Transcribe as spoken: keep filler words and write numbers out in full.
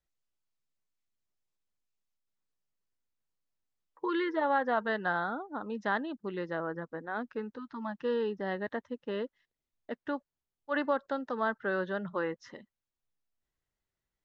ভুলে যাওয়া যাবে না, আমি জানি ভুলে যাওয়া যাবে না, কিন্তু তোমাকে এই জায়গাটা থেকে একটু পরিবর্তন তোমার প্রয়োজন হয়েছে।